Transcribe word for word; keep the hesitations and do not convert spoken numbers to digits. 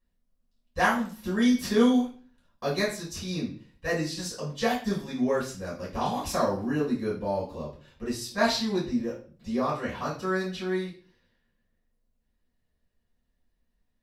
Down three two against a team that is just objectively worse than them. Like, the Hawks are a really good ball club, but especially with the DeAndre Hunter injury,